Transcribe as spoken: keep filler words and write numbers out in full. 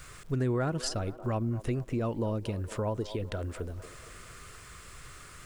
When they were out of sight, Robin thanked the outlaw again for all that he had done for them.